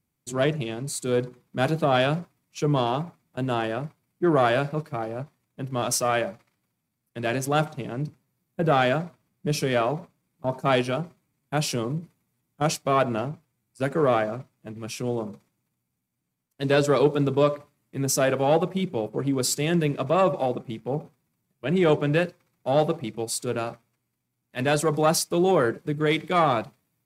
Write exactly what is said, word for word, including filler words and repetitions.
right hand stood Mattithiah, Shema, Anaiah, Uriah, Hilkiah, and Maaseiah. And at his left hand, Hadiah, Mishael, Malchijah, Hashum, Hashbadna, Zechariah, and Meshullam. And Ezra opened the book in the sight of all the people, for he was standing above all the people. When he opened it, all the people stood up. And Ezra blessed the Lord, the great God.